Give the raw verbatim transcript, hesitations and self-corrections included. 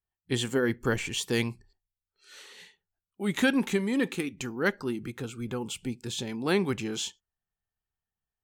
is a very precious thing. We couldn't communicate directly because we don't speak the same languages,